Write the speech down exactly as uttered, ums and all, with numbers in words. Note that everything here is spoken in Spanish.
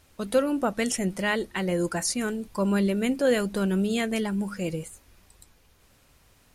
Otorga un papel central a la educación como elemento de autonomía de las mujeres.